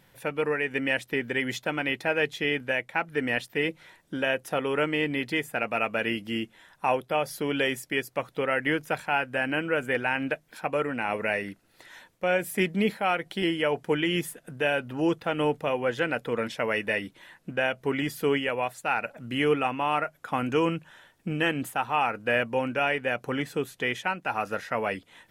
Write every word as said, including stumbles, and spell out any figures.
فبروري د میاشتې درې ویشتمه نیټه ده چې د کب د میاشتې له څلورمې نیټې سره برابرېږي او تاسو له اس پی اس پښتو رادیو څخه د نن ورځې لاند خبرونه اورئ. په سیدنی ښار کې یو پولیس د دوو تنو په وژنه تورن شوی دی. د پولیسو یو افسر بیو لامار کاندون نن سهار د بونډای د پولیسو سټیشن ته حاضر شوی